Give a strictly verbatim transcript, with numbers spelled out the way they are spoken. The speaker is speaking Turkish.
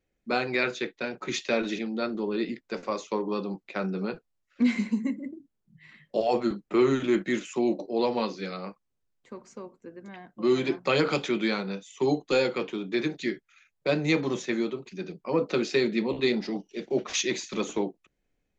Ben gerçekten kış tercihimden dolayı ilk defa sorguladım kendimi. Abi böyle bir soğuk olamaz ya. Çok soğuktu değil mi o Böyle dönem? dayak atıyordu yani. Soğuk dayak atıyordu. Dedim ki ben niye bunu seviyordum ki dedim. Ama tabii sevdiğim o değilmiş. O, o kış ekstra soğuk.